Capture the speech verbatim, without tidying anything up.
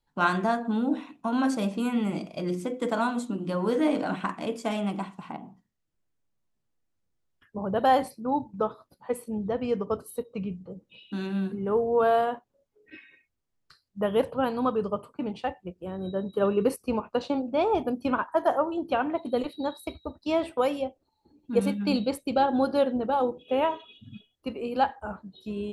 وعندها طموح، هما شايفين ان الست طالما مش متجوزة يبقى محققتش اي نجاح في حياتها. ما هو ده بقى اسلوب ضغط، بحس ان ده بيضغط الست جدا. امم. اللي هو ده غير طبعا ان هما بيضغطوكي من شكلك، يعني ده انت لو لبستي محتشم، ده ده انت معقده قوي، انت عامله كده ليه في نفسك؟ تبكيها شويه يا ستي، امم. لبستي بقى مودرن بقى وبتاع، تبقي لا انت